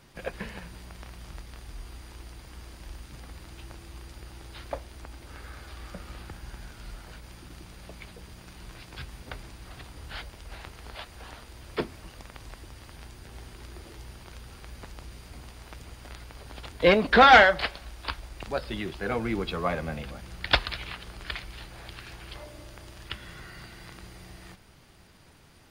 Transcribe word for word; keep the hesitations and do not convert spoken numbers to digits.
In curve. What's the use? They don't read what you write them anyway.